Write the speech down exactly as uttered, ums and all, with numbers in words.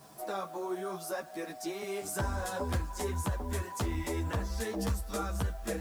С тобою в заперти, заперти, заперти, наши чувства в заперти.